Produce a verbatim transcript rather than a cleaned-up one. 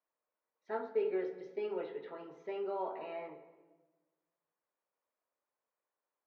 Some speakers distinguish between single and